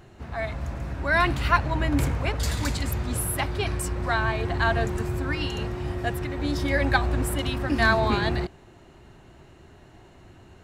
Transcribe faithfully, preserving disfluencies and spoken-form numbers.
Alright, we're on Catwoman's Whip, which is the second ride out of the three that's going to be here in Gotham City from now on.